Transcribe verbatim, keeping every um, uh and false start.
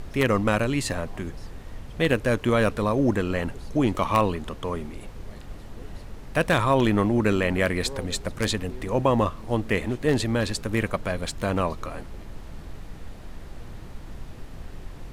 Tiedon määrä lisääntyy. Meidän täytyy ajatella uudelleen, kuinka hallinto toimii. Tätä hallinnon uudelleenjärjestämistä presidentti Obama on tehnyt ensimmäisestä virkapäivästään alkaen.